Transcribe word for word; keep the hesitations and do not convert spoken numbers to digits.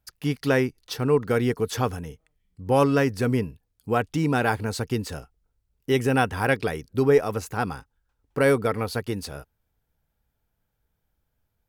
किकलाई छनोट गरिएको छ भने, बललाई जमिन वा टीमा राख्न सकिन्छ, एकजना धारकलाई दुवै अवस्थामा प्रयोग गर्न सकिन्छ।